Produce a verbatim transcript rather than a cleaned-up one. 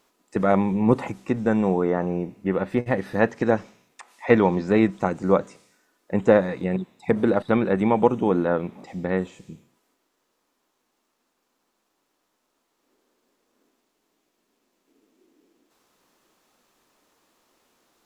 تبقى مضحك جدا، ويعني بيبقى فيها افيهات كده حلوة، مش زي بتاع دلوقتي. انت يعني بتحب الافلام القديمة برضو ولا ما بتحبهاش؟